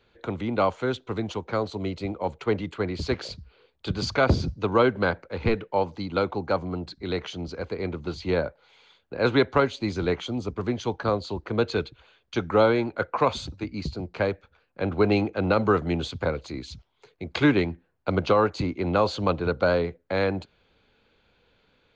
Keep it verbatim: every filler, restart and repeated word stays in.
convened our first provincial council meeting of twenty twenty-six to discuss the roadmap ahead of the local government elections at the end of this year. As we approach these elections, the Provincial Council committed to growing across the Eastern Cape and winning a number of municipalities, including a majority in Nelson Mandela Bay and